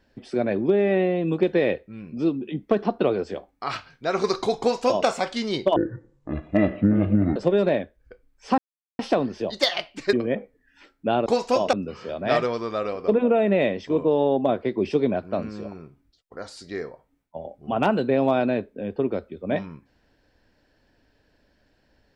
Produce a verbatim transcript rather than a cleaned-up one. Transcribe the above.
リプスがね、上向けて、うん、ずいっぱい立ってるわけですよ。あ、なるほど。ここ取った先に。そう。それをね、刺しちゃうんですよ。痛いっていうね。なるほど。こう取ったんですよね。なるほど、なるほど。それぐらいね、仕事を、まあ結構一生懸命やったんですよ。うん。これはすげえわ。まあなんで電話ね、取るかっていうとね、うん